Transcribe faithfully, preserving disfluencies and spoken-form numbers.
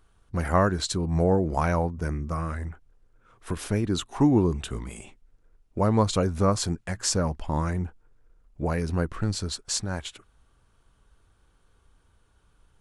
My heart is still more wild than thine, for fate is cruel unto me. Why must I thus in exile pine? Why is my princess snatched